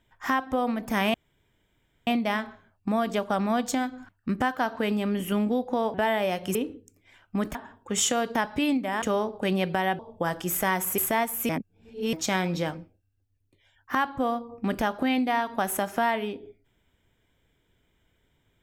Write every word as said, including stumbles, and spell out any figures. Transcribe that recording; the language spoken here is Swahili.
Hapo mtaenda moja kwa moja mpaka kwenye mzunguko barabara ya Kisasi. Muta kushota pinda cho kwenye barabara wa Kisasi Kisasi hii Chanja. Hapo mtakwenda kwa safari